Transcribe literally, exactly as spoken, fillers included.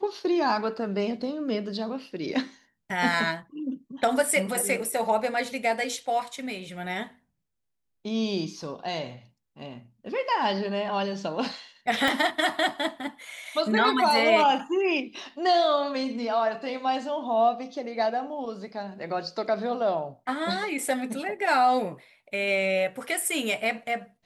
Água fria, água também, eu tenho medo de água fria. Ah, então você, você, o seu hobby é mais ligado a esporte mesmo, né? Isso, é, é. É verdade, né? Olha só. Você Não, me mas falou é. assim? Não, menina, olha, eu tenho mais um hobby que é ligado à música. Eu gosto de tocar violão. Ah, isso é muito legal. É, porque assim, é, é